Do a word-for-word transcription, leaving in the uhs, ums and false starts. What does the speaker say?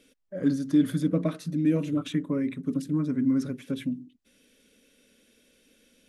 elles étaient, elles faisaient pas partie des meilleures du marché, quoi, et que potentiellement elles avaient une mauvaise réputation.